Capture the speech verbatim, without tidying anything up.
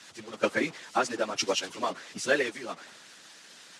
הסימון הקרקעי, אז נדע מה התשובה שלהם. כלומר, ישראל העבירה